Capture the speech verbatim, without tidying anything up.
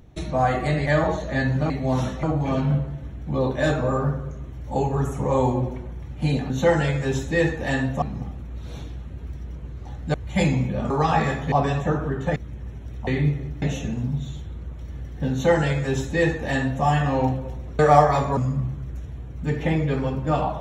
by any else, and no one, no one will ever overthrow him. Concerning this fifth and final, the kingdom, variety of interpretations concerning this fifth and final, there are of the kingdom of God.